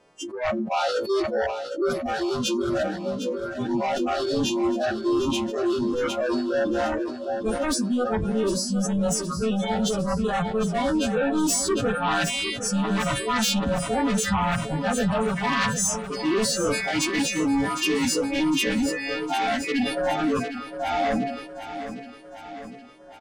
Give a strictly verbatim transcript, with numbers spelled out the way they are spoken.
The first vehicle produced using this green engine will be a revenge worthy supercar, so you have a flashy performance car that doesn't hold a gas. The use of high-speed engines, uh, getting four hundred um,